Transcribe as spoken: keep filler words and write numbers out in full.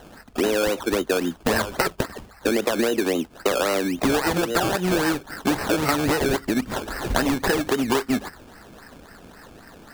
Uh, Congratulations. So much I've made of him. But, um, you were in a bad mood with some Hungarians, and you've taken Britain